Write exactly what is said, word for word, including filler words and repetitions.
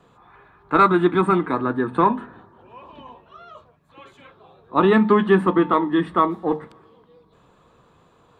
Teraz będzie piosenka dla dziewcząt. Orientujcie sobie tam gdzieś tam od